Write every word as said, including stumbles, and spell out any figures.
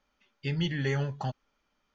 Émile Léon Canton.